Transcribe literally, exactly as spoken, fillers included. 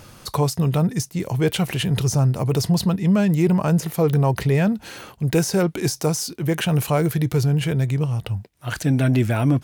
kosten und dann ist die auch wirtschaftlich interessant. Aber das muss man immer in jedem Einzelfall genau klären und deshalb ist das wirklich eine Frage für die persönliche Energieberatung. Macht denn dann die Wärme